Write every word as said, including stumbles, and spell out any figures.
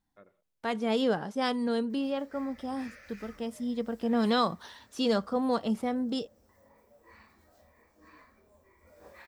Claro. Para allá iba, o sea, no envidiar como que, ah, tú por qué sí, yo por qué no, no, sino como esa envidia,